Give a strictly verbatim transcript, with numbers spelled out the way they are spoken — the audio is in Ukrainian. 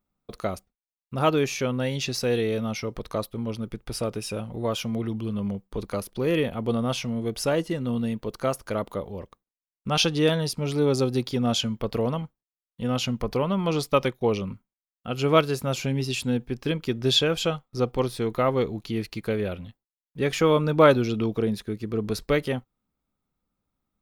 подкаст. Нагадую, що на інші серії нашого подкасту можна підписатися у вашому улюбленому подкаст-плеєрі або на нашому вебсайті ноу нейм подкаст крапка орг. Наша діяльність можлива завдяки нашим патронам, і нашим патроном може стати кожен. Адже вартість нашої місячної підтримки дешевша за порцію кави у київській кав'ярні. Якщо вам не байдуже до української кібербезпеки,